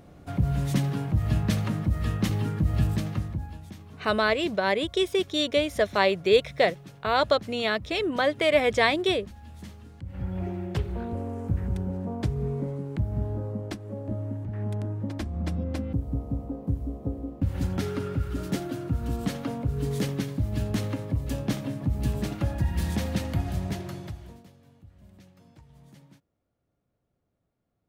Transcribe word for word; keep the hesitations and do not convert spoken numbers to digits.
हमारी बारीकी से की गई सफाई देखकर आप अपनी आंखें मलते रह जाएंगे।